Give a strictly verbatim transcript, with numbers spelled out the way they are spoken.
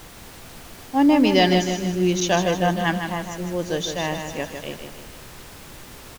ما نمی‌دانستیم روی شاهدان هم تاثیر گذاشته است یا خیر.